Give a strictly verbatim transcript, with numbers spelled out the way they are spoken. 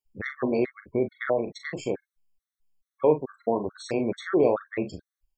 They were made with good quality tensile. Both were formed of the same material as agent.